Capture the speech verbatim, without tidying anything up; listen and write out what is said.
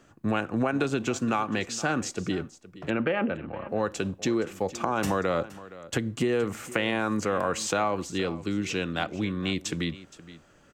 When when does it just not make sense to be in a band anymore, or to do it full time, or to to give fans or ourselves the illusion that we need to be